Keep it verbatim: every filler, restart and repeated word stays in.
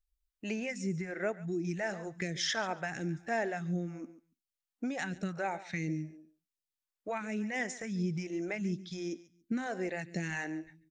ليزد الرب إلهك الشعب أمثالهم مئة ضعف، وعينا سيد الملك ناظرتان.